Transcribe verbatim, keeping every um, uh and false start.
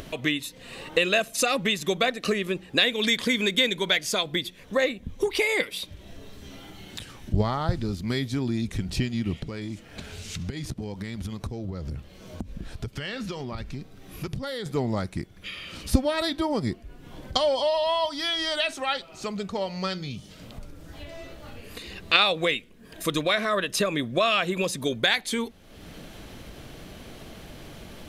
South Beach and left South Beach to go back to Cleveland. Now you're going to leave Cleveland again to go back to South Beach. Ray, who cares? Why does Major League continue to play baseball games in the cold weather? The fans don't like it. The players don't like it. So why are they doing it? Oh, oh, oh, yeah, yeah, that's right. Something called money. I'll wait for Dwight Howard to tell me why he wants to go back to